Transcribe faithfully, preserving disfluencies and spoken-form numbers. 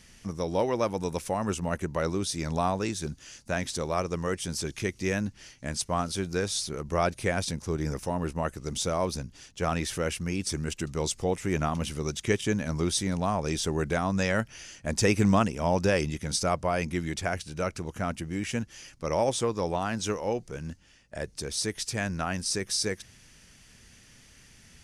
the lower level of the farmers market by Lucy and Lolly's, and thanks to a lot of the merchants that kicked in and sponsored this broadcast, including the farmers market themselves and Johnny's Fresh Meats and Mister Bill's Poultry and Amish Village Kitchen and Lucy and Lolly's. So we're down there and taking money all day, and you can stop by and give your tax-deductible contribution, but also the lines are open at uh, six one zero, nine six six